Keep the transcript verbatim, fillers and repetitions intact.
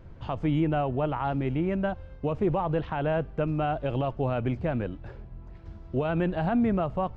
الصحفيين والعاملين، وفي بعض الحالات تم إغلاقها بالكامل. ومن أهم ما فاق